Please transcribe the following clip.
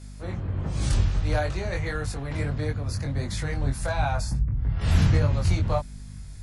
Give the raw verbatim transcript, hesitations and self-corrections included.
We, the idea here is that we need a vehicle that's going to be extremely fast to be able to keep up